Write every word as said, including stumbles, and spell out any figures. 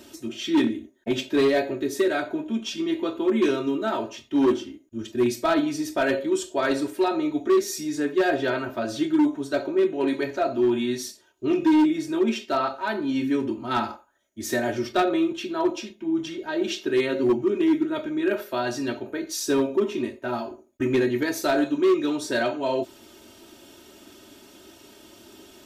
do Chile. A estreia acontecerá contra o time equatoriano na altitude, dos três países para que os quais o Flamengo precisa viajar na fase de grupos da Conmebol Libertadores. Um deles não está a nível do mar, e será justamente na altitude a estreia do rubro-negro na primeira fase na competição continental. O primeiro adversário do Mengão será o Alfa